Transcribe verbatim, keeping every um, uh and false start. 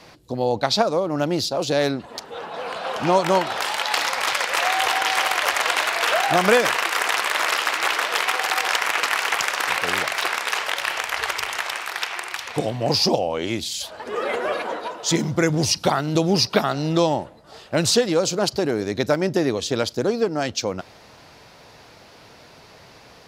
como casado en una misa, o sea, él... No, no... No, hombre... ¿Cómo sois? Siempre buscando, buscando. En serio, es un asteroide, que también te digo, si el asteroide no ha hecho nada...